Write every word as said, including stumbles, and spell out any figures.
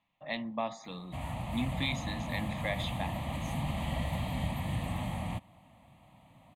and bustle, new faces and fresh facts.